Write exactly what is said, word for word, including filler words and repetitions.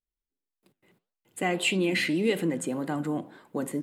在去年十一月份的节目当中，我曾